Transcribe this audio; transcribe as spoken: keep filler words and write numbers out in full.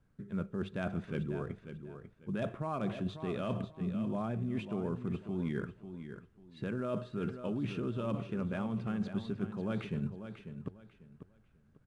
in the first half of February. Well, that product should stay up and live in your store for the full year. Set it up so that it always shows up in a Valentine's specific collection.